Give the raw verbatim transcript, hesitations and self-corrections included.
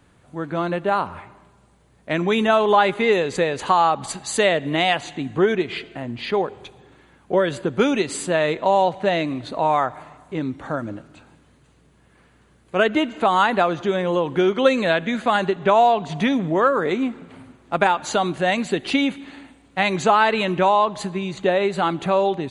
we're going to die. And we know life is, as Hobbes said, nasty, brutish, and short. Or as the Buddhists say, all things are impermanent. But I did find, I was doing a little Googling, and I do find that dogs do worry about some things. The chief anxiety in dogs these days, I'm told, is